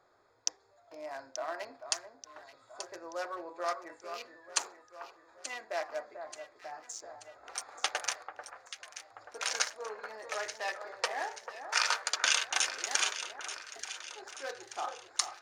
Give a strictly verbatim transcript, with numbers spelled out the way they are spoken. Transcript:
And darning. Click of the lever will drop your feed. And back up again. That's it. Put this little unit right back in there. Yeah. Let's thread the top.